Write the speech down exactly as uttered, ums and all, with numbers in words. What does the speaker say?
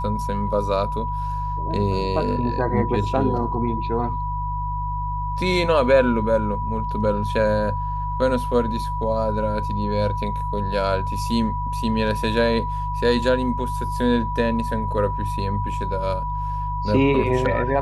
abbastanza invasato Infatti mi e sa che mi piaceva. quest'anno comincio, eh. Sì, no, è bello, bello, molto bello. Cioè, poi è uno sport di squadra, ti diverti anche con gli altri. Sì, simile, se già hai, se hai già l'impostazione del tennis è ancora più semplice da, da Sì, in approcciare.